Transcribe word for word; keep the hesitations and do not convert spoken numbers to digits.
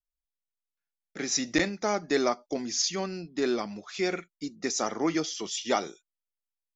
Presidenta de la Comisión de la Mujer y Desarrollo Social.